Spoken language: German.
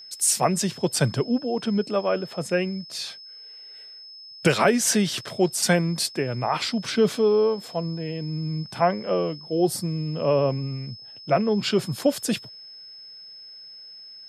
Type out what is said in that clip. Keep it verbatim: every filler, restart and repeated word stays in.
zwanzig Prozent der U-Boote mittlerweile versenkt. dreißig Prozent der Nachschubschiffe von den Tank, äh, großen ähm, Landungsschiffen, fünfzig Prozent